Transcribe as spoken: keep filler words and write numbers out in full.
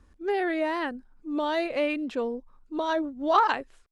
Marianne, my angel, my wife!